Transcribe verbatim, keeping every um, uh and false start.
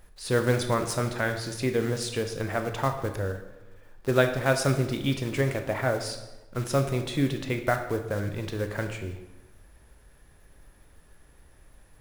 Servants want sometimes to see their mistress and have a talk with her. They like to have something to eat and drink at the house, and something too to take back with them into the country.